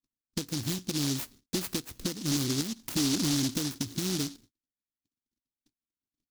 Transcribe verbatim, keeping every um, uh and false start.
what can happen is this gets put in a react queue and then things behind it